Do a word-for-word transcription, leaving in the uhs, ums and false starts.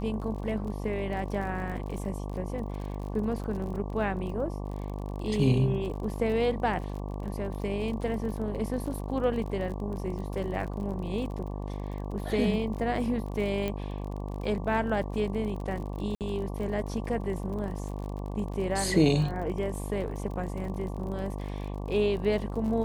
bien complejo usted ver allá esa situación. Fuimos con un grupo de amigos y sí. usted ve el bar, o sea, usted entra, eso es, eso es oscuro literal, como usted dice, usted le da como miedito. Usted entra y usted, el bar lo atienden y tan, y usted las chicas desnudas, literal, sí. o sea, ellas se, se pasean desnudas, eh, ver cómo